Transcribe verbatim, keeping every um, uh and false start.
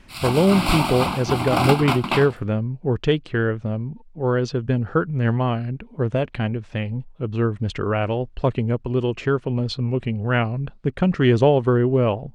or lone people as have got nobody to care for them, or take care of them, or as have been hurt in their mind, or that kind of thing, observed Mister Rattle, plucking up a little cheerfulness and looking round. The country is all very well,